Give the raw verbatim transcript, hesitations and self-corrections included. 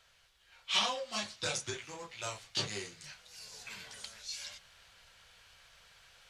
How much does the Lord love Kenya?